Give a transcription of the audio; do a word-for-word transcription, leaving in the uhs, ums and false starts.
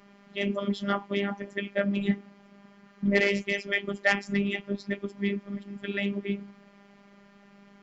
ये इन्फॉर्मेशन आपको यहाँ पे फिल करनी है। मेरे इस केस में कुछ टैक्स नहीं है तो इसलिए कुछ भी इन्फॉर्मेशन फिल नहीं होगी।